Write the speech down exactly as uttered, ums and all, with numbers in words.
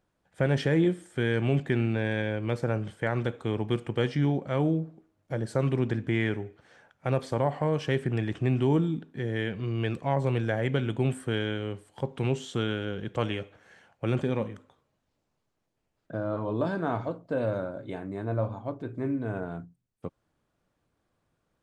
فانا شايف آه، ممكن آه، مثلا في عندك روبرتو باجيو او اليساندرو ديل بييرو. انا بصراحه شايف ان الاتنين دول آه، من اعظم اللعيبه اللي جم في في خط نص آه، ايطاليا. ولا انت ايه رايك؟ أه والله انا هحط، آه، يعني انا لو هحط اتنين